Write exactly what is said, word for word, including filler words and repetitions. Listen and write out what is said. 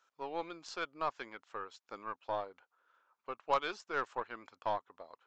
The woman said nothing at first, then replied, "But what is there for him to talk about?